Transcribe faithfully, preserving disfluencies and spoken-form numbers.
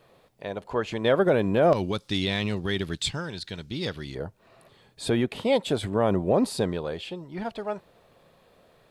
And, of course, you're never going to know what the annual rate of return is going to be every year. So you can't just run one simulation. You have to run